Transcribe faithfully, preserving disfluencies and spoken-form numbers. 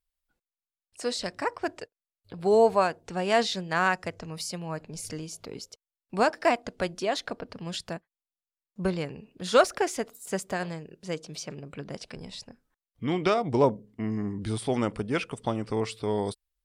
Слушай, а как вот Вова, твоя жена к этому всему отнеслись? То есть была какая-то поддержка, потому что, блин, жестко со, со стороны за этим всем наблюдать, конечно. Ну да, была м, безусловная поддержка в плане того, что